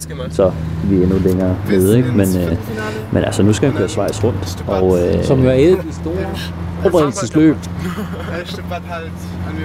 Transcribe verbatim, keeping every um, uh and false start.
Så vi er endnu længere nede, ikke? Men, øh, men altså, nu skal han køre Schweiz rundt. Og, øh, som jo er et af de store forberedelsesløb.